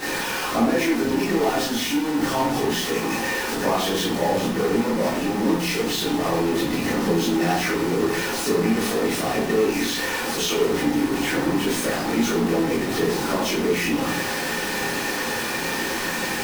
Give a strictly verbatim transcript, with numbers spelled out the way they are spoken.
A measure that legalizes human composting. The process involves building a body of wood chips and allowing it to decompose naturally over thirty to forty-five days. The soil can be returned to families or donated to conservation